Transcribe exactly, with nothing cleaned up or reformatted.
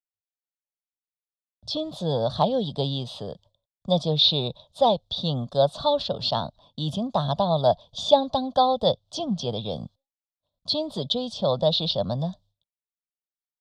君子还有一个意思，那就是在品格操守上已经达到了相当高的境界的人。君子追求的是什么呢？